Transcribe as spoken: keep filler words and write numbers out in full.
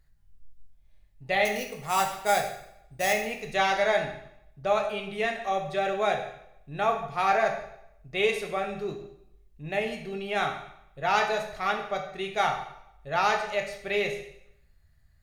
दैनिक भास्कर, दैनिक जागरण, द Indian observer, नव भारत, देशबंधु, नई दुनिया, राजस्थान पत्रिका, राज express.